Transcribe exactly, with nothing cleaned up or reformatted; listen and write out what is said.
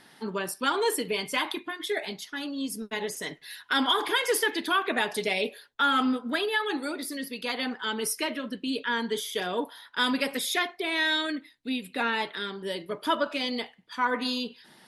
West Wellness, advanced acupuncture, and Chinese medicine. Um, all kinds of stuff to talk about today. Um, Wayne Allen Root, as soon as we get him, um, is scheduled to be on the show. Um, we got the shutdown. We've got um, the Republican Party